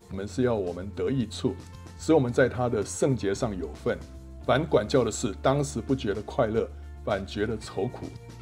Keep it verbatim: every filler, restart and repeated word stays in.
我们是要我们得益处，使我们在他的圣洁上有份。凡管教的事，当时不觉得快乐，反觉得愁苦，